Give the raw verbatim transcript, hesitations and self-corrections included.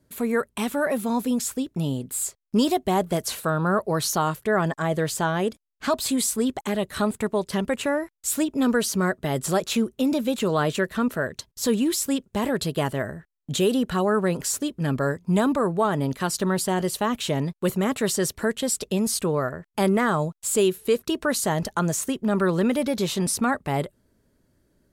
For your ever-evolving sleep needs. Need a bed that's firmer or softer on either side? Helps you sleep at a comfortable temperature? Sleep Number Smart Beds let you individualize your comfort, so you sleep better together. J D Power ranks Sleep Number number one in customer satisfaction with mattresses purchased in-store. And now, save fifty percent on the Sleep Number Limited Edition Smart Bed